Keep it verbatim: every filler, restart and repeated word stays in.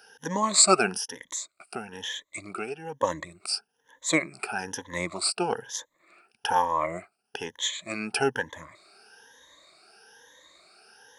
The more southern states furnish in greater abundance certain kinds of naval stores, tar, pitch, and turpentine.